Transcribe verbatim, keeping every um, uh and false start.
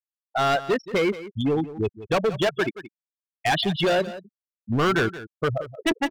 Uh, this case deals with double jeopardy. Ashley Judd murdered her husband.